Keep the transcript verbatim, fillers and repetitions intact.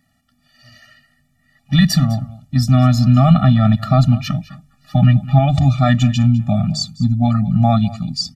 Glycerol is known as a non-ionic cosmotrope, forming powerful hydrogen bonds with water molecules.